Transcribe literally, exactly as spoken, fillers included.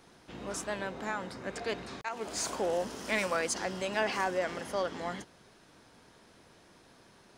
Less than a pound. That's good. That looks cool. Anyways, I think I have it. I'm gonna fill it more.